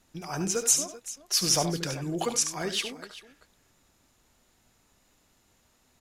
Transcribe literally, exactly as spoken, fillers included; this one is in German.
Ansätze zusammen mit der Lorentz-Eichung